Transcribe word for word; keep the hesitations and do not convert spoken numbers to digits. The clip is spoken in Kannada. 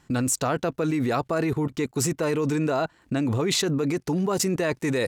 ನನ್ ಸ್ಟಾರ್ಟಪ್ಪಲ್ಲಿ ವ್ಯಾಪಾರಿ ಹೂಡ್ಕೆ ಕುಸಿತಾ ಇರೋದ್ರಿಂದ ನಂಗ್ ಭವಿಷ್ಯದ್ ಬಗ್ಗೆ ತುಂಬಾ ಚಿಂತೆ ಆಗ್ತಿದೆ.